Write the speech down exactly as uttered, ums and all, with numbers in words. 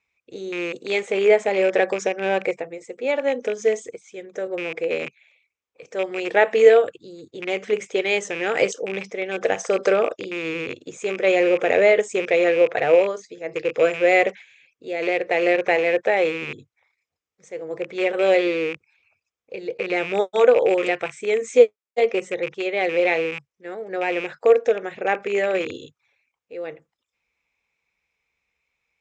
y y enseguida sale otra cosa nueva que también se pierde, entonces siento como que es todo muy rápido y y Netflix tiene eso, ¿no? Es un estreno tras otro y y siempre hay algo para ver, siempre hay algo para vos, fíjate que podés ver, y alerta, alerta, alerta, y no sé, como que pierdo el el el amor o la paciencia que se requiere al ver algo, ¿no? Uno va a lo más corto, lo más rápido y y bueno.